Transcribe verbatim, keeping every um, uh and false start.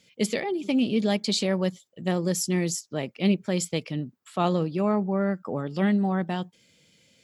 Is there anything that you'd like to share with the listeners, like any place they can follow your work or learn more about?